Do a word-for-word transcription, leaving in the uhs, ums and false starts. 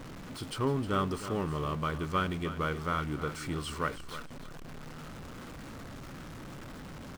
to tone down the formula by dividing it by a value that feels right.